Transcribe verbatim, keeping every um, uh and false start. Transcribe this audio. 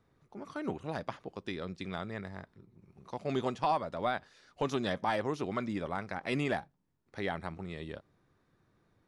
ก็ไม่ค่อยหนุกเท่าไหร่ป่ะปกติจริงๆแล้วเนี่ยนะฮะก็คงมีคนชอบอะแต่ว่าคนส่วนใหญ่ไปเพราะรู้สึกว่ามันดีต่อร่างกายไอ้นี่แหละพยายามทำพวกนี้เยอะ